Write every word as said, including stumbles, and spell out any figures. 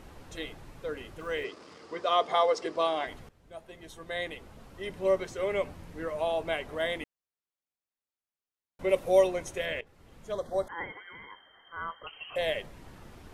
fourteen thirty-three. With our powers combined, nothing is remaining. E pluribus unum, we are all mad granny. Open a portal instead. Teleport head.